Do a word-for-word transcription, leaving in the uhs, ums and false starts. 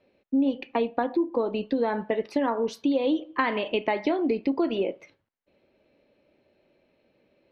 Nik aipatuko ditudan pertsona guztiei Ane eta Jon deituko diet.